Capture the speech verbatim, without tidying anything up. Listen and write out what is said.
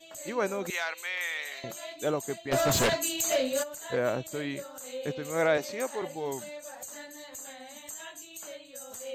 y bueno, guiarme de lo que pienso hacer. Eh, estoy, estoy muy agradecido por, por